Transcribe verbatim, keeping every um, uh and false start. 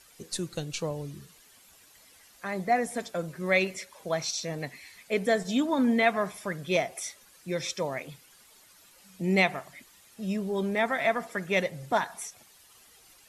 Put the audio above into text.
to control you? And that is such a great question. It does. You will never forget your story. Never. You will never, ever forget it. But